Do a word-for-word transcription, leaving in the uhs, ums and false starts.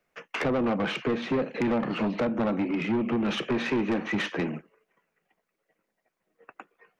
Cada nova espècie era el resultat de la divisió d'una espècie ja existent.